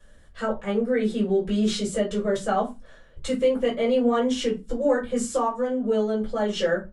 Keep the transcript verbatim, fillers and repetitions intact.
"How angry he will be," she said to herself, "to think that anyone should thwart his sovereign will and pleasure."